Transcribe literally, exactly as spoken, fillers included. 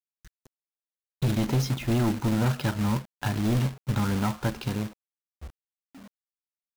Il était situé au boulevard Carnot, à Lille, dans le Nord-Pas-de-Calais.